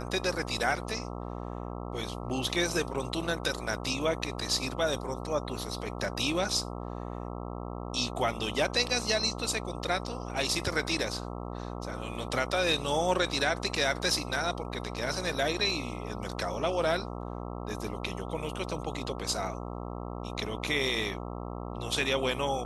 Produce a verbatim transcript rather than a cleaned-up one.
antes de retirarte, pues busques de pronto una alternativa que te sirva de pronto a tus expectativas, y cuando ya tengas ya listo ese contrato, ahí sí te retiras. O sea, no, no trata de no retirarte y quedarte sin nada, porque te quedas en el aire, y el mercado laboral, desde lo que yo conozco, está un poquito pesado, y creo que no sería bueno